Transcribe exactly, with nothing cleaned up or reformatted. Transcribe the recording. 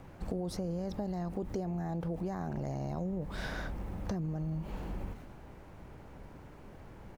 กูเซเยสไปแล้วกูเตรียมงานทุกอย่างแล้วแต่มัน